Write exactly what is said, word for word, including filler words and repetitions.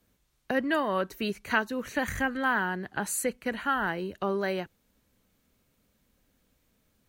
Y nod fydd cadw llychan lân a sicrhau o leia